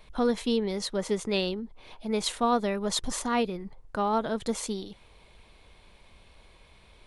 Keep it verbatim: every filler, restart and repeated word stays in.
Polyphemus was his name, and his father was Poseidon, god of the sea.